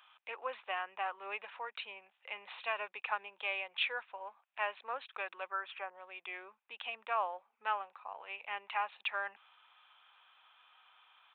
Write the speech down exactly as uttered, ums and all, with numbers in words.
It was then that Louis the Fourteenth, instead of becoming gay and cheerful, as most good livers generally do, became dull, melancholy, and taciturn.